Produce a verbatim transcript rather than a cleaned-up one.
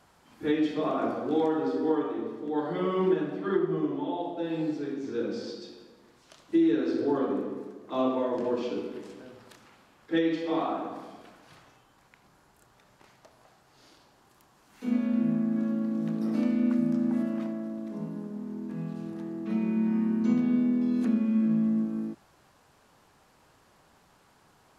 Page five, the Lord is worthy, for whom and through whom all things exist. He is worthy of our worship. Page five.